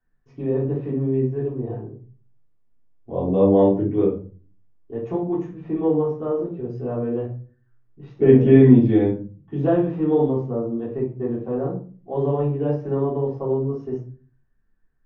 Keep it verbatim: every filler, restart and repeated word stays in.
Gibi evde filmimi izlerim yani. Vallahi mantıklı. Ya çok uç bir film olması lazım ki mesela böyle işte Bekleyemeyeceğin. güzel bir film olması lazım efektleri falan. O zaman gider sinemada o salonda ses